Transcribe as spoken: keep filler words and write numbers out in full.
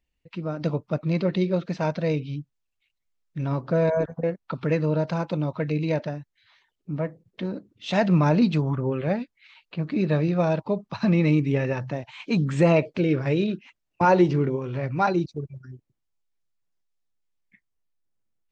की बात देखो, पत्नी तो ठीक है उसके साथ रहेगी, नौकर कपड़े धो रहा था तो नौकर डेली आता है, बट शायद माली झूठ बोल रहा है, क्योंकि रविवार को पानी नहीं दिया जाता है। एग्जैक्टली exactly भाई, माली झूठ बोल रहा है, माली झूठ बोल रहा है।